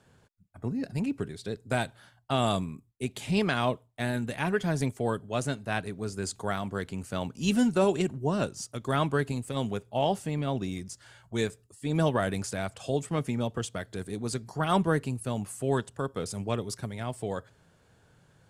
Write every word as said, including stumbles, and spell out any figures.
I believe, I think he produced it, that um, it came out and the advertising for it wasn't that it was this groundbreaking film, even though it was a groundbreaking film with all female leads, with female writing staff, told from a female perspective. It was a groundbreaking film for its purpose and what it was coming out for.